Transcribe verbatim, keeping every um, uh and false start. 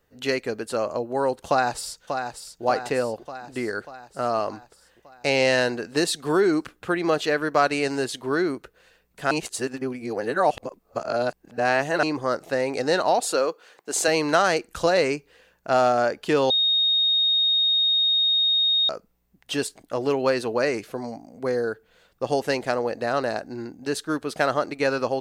Jacob. It's a, a world-class class whitetail class, deer. Class, um, class, class. And this group, pretty much everybody in this group, kind of to do uh, the team hunt thing. And then also, the same night, Clay uh, killed uh, just a little ways away from where the whole thing kind of went down at. And this group was kind of hunting together the whole